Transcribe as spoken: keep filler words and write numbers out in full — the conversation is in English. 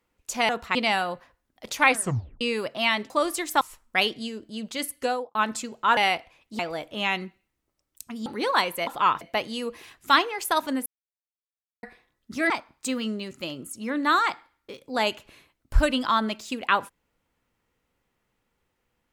to, you know, try something new and close yourself, right? You you just go onto autopilot and you realize it off, but you find yourself in this, you're not doing new things. You're not like putting on the cute outfit